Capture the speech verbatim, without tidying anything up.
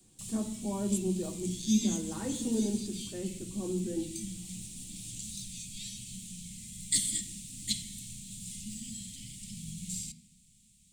Folgen, wo wir auch mit Kita Leitungen ins Gespräch gekommen sind.